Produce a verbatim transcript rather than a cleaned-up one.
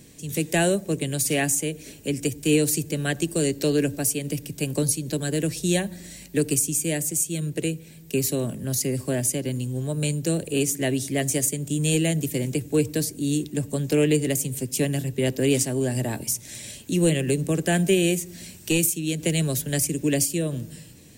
infectados porque no se hace el testeo sistemático de todos los pacientes que estén con sintomatología. Lo que sí se hace siempre, que eso no se dejó de hacer en ningún momento, es la vigilancia centinela en diferentes puestos y los controles de las infecciones respiratorias agudas graves. Y bueno, lo importante es que si bien tenemos una circulación